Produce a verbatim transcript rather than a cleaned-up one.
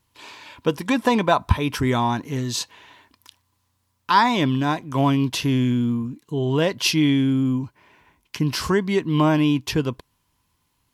But the good thing about Patreon is I am not going to let you contribute money to the